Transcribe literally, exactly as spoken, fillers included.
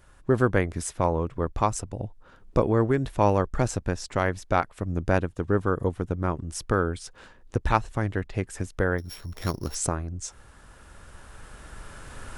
Riverbank is followed where possible, but where windfall or precipice drives back from the bed of the river over the mountain spurs, the pathfinder takes his bearings from countless signs.